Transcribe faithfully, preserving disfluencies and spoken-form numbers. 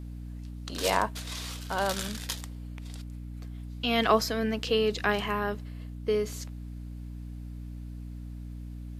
yeah. Um, and also in the cage I have this